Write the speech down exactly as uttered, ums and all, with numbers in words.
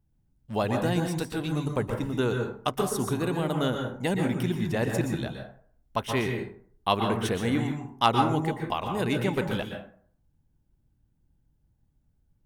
വനിതാ ഇൻസ്ട്രക്ടറിൽ നിന്ന് പഠിക്കുന്നത് അത്ര സുഖകരമാണെന്ന് ഞാൻ ഒരിക്കലും വിചാരിച്ചിരുന്നില്ല. പക്ഷേ അവരുടെ ക്ഷമയും അറിവുമൊക്കെ പറഞ്ഞറിയിക്കാൻ പറ്റില്ല.